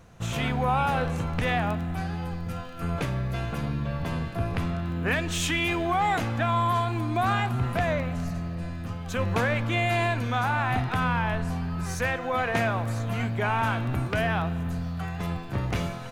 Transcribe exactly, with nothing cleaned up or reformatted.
She was deaf, then she worked on my face till breaking my eyes. Said, what else you got left?